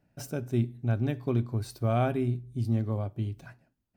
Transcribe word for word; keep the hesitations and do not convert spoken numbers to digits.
stati nad nekoliko stvari iz njegova pitanja.